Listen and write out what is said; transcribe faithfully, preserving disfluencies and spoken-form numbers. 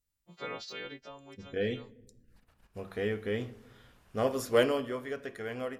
pero estoy ahorita muy tranquilo. Ok, ok, ok. No, pues bueno, yo fíjate que vengo ahorita